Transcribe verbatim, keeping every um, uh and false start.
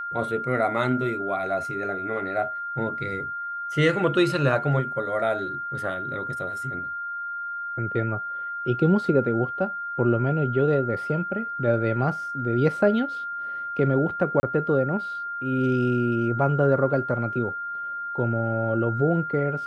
cuando estoy programando, igual, así de la misma manera, como que, sí, es como tú dices, le da como el color al, pues, a lo que estás haciendo. Entiendo. ¿Y qué música te gusta? Por lo menos yo desde siempre, desde más de diez años, que me gusta Cuarteto de Nos y banda de rock alternativo, como Los Bunkers,